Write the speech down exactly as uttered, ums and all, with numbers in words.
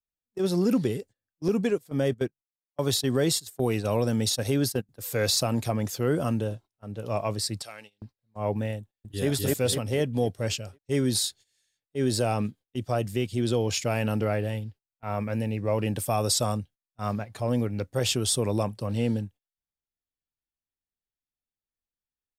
there was a little bit, a little bit for me, but obviously Reece is four years older than me, so he was the, the first son coming through under under like obviously Tony and my old man. Yeah, so he was yeah, the first yeah. one. He had more pressure. He was he was um he played Vic. He was all Australian under eighteen, um, and then he rolled into father son um at Collingwood, and the pressure was sort of lumped on him. And